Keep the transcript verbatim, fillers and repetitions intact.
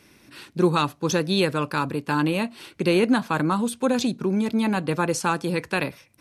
Druhá v pořadí je Velká Británie, kde jedna farma hospodaří průměrně na devadesáti hektarech.